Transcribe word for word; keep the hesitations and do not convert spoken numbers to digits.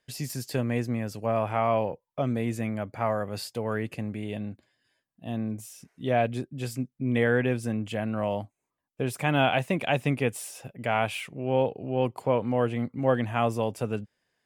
ceases to amaze me as well, how amazing a power of a story can be. And, and yeah, j- just narratives in general. There's kind of, I think, I think it's, gosh, we'll, we'll quote Morgan, Morgan Housel to the